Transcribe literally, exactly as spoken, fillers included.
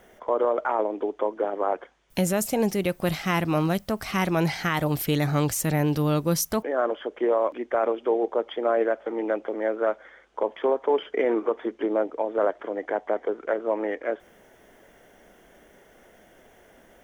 karral állandó taggá vált. Ez azt jelenti, hogy akkor hárman vagytok, hárman háromféle hangszeren dolgoztok. János, aki a gitáros dolgokat csinál, illetve mindent, ami ezzel kapcsolatos. Én a Cipri meg az elektronikát, tehát ez, ez ami... Ez